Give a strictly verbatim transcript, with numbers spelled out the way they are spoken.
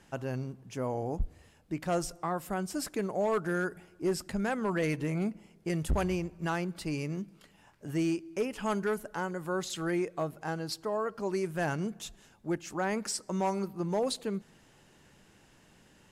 and Joe, because our Franciscan order is commemorating in twenty nineteen the eight hundredth anniversary of an historical event which ranks among the most important